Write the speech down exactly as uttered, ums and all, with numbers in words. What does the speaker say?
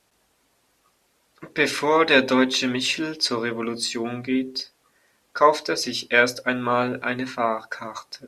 Bevor der deutsche Michel zur Revolution geht, kauft er sich erst einmal eine Fahrkarte.